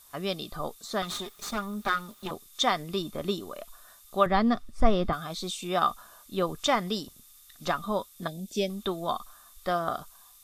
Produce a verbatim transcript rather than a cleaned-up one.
法院里头算是相当有战力的立委啊。果然呢，在野党还是需要有战力，然后能监督哦的